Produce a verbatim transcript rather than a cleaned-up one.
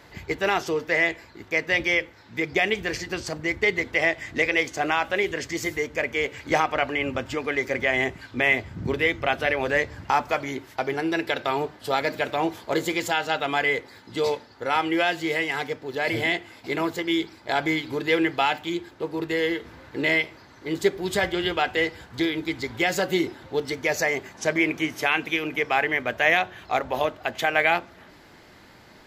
इतना सोचते हैं। कहते हैं कि वैज्ञानिक दृष्टि से सब देखते ही देखते हैं, लेकिन एक सनातनी दृष्टि से देख करके यहाँ पर अपने इन बच्चियों को लेकर के आए हैं। मैं गुरुदेव प्राचार्य महोदय आपका भी अभिनंदन करता हूँ, स्वागत करता हूँ। और इसी के साथ साथ हमारे जो रामनिवास जी हैं, यहाँ के पुजारी हैं, इन्होंने भी अभी गुरुदेव ने बात की तो गुरुदेव ने इनसे पूछा जो जो बातें, जो इनकी जिज्ञासा थी वो जिज्ञासाएँ सभी इनकी शांत की, उनके बारे में बताया और बहुत अच्छा लगा।